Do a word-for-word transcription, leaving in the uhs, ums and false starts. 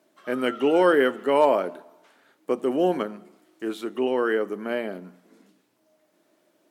and the glory of God, but the woman is the glory of the man.